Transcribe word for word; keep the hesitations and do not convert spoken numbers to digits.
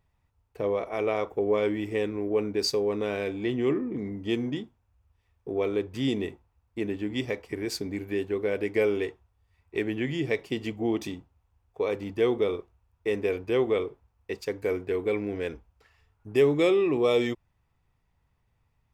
tawa ala ko wawi hen wonde so wona leñol gendi walla diine ina jogi hakke resodirde e jogade galle eɓe jogi hakkeji gooti ko adi dewgal e nder dewgal e caggal dewgal mumen. Dewgal wawi